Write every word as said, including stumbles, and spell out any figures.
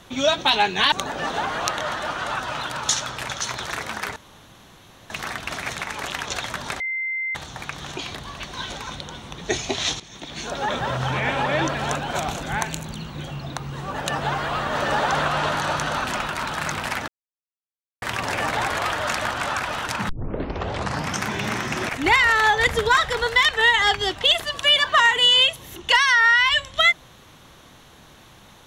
ayuda para nada. Now let's welcome a member of the Peace and Freedom Party.